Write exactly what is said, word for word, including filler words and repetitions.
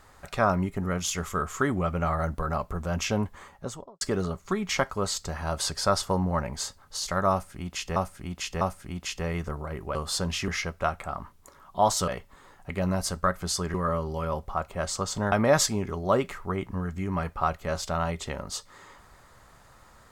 dot com, you can register for a free webinar on burnout prevention, as well as get as a free checklist to have successful mornings. Start off each day, off each day, off each day the right way. Sensualship dot com. Also, again, that's a breakfast leader or a loyal podcast listener. I'm asking you to like, rate, and review my podcast on iTunes.